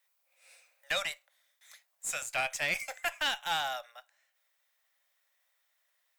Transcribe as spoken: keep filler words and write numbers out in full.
Noted, says Dante. um,